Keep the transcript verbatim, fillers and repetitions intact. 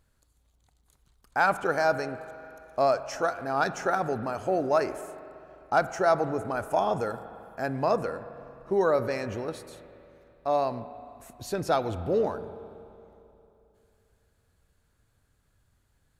After having, uh, tra now I traveled my whole life. I've traveled with my father and mother, who are evangelists, um, since I was born.